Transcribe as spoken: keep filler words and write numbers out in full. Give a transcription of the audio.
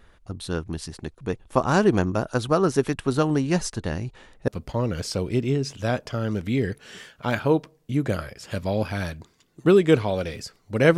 observed Missus Nickleby, "for I remember, as well as if it was only yesterday, upon us, so it is that time of year. I hope you guys have all had really good holidays, whatever